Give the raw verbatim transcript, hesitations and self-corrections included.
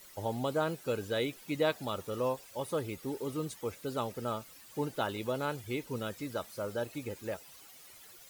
अहमदान करझाईक कित्याक मारतलो असो हेतू अजून स्पश्ट जावंक ना, पूण तालिबानान हे खूनाची जापसालदारकी घेतल्या.